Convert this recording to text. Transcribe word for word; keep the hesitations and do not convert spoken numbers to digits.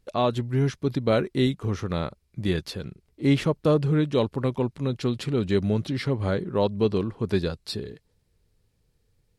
আজ বৃহস্পতিবার এই ঘোষণা দিয়েছেন। এই সপ্তাহ ধরে জল্পনা কল্পনা চলছিল যে মন্ত্রিসভায় রদবদল হতে যাচ্ছে।